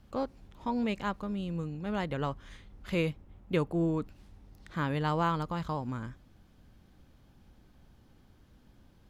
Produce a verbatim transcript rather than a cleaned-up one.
ก็ห้องเมคอัพก็มีมึงไม่เป็นไรเดี๋ยวเราโอเคเดี๋ยวกูหาเวลาว่างแล้วก็ให้เขาออกมา